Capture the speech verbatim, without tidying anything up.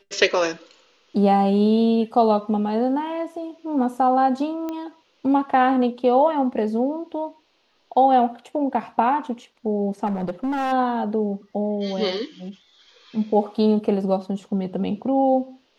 sei qual é. E aí coloca uma maionese, uma saladinha, uma carne que ou é um presunto, ou é um, tipo um carpaccio, tipo salmão defumado, ou uhum. é um, um porquinho que eles gostam de comer também cru.